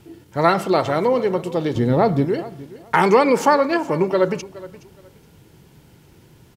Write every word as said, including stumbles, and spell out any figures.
raha ny filazanao andea matonta le général dia ny hoe androany ny farany a vanomka lapitro